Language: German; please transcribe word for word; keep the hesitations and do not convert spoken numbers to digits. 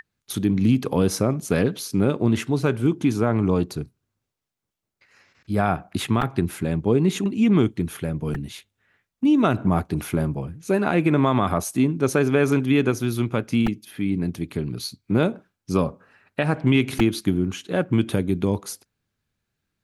zu dem Lied äußern selbst, ne? Und ich muss halt wirklich sagen, Leute, ja, ich mag den Flamboy nicht und ihr mögt den Flamboy nicht. Niemand mag den Flamboy. Seine eigene Mama hasst ihn. Das heißt, wer sind wir, dass wir Sympathie für ihn entwickeln müssen, ne? So, er hat mir Krebs gewünscht, er hat Mütter gedoxt.